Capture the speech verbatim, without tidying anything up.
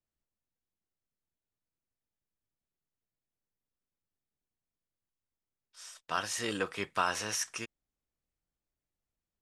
Parce, lo que pasa es que